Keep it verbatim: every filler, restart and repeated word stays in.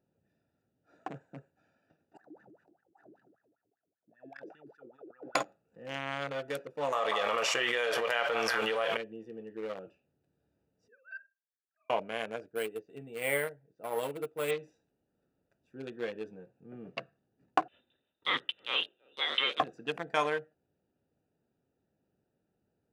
And I've got the fallout again. I'm going to show you guys what happens when you light magnesium in your garage. Oh man, that's great. It's in the air. It's all over the place. It's really great, isn't it? Mm. It's a different color.